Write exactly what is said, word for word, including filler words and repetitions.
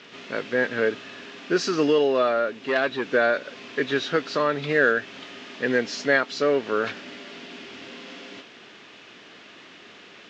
that vent hood. This is a little uh, gadget that it just hooks on here and then snaps over.